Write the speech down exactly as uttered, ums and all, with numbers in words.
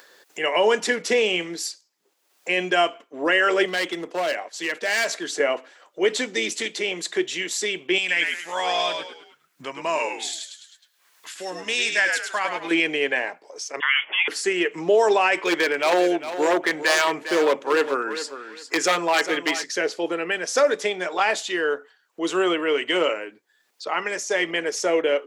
you know, oh and two teams end up rarely making the playoffs. So you have to ask yourself, which of these two teams could you see being a fraud the most? For me, that's probably Indianapolis. I mean, I see it more likely that an old, broken down Phillip Rivers is unlikely to be successful than a Minnesota team that last year was really, really good. So I'm going to say Minnesota